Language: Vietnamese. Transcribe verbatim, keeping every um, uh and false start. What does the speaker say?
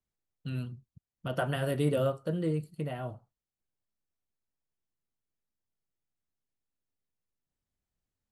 Ừ. Mà tầm nào thì đi được, tính đi khi nào?